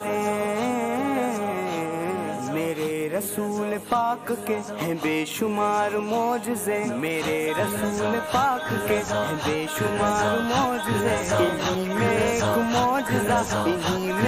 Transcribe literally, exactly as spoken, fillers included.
मेरे रसूल पाक के हैं बेशुमार मौजज़े, मेरे रसूल पाक के हैं बेशुमार मौजज़े, इन्हीं में एक मौजज़ा इन्हीं में